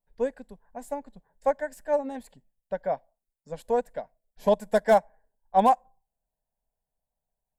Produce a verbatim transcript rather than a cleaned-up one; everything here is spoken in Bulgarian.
Той като, аз съм като, това как се казва на немски? Така. Защо е така? Защото е така. Ама...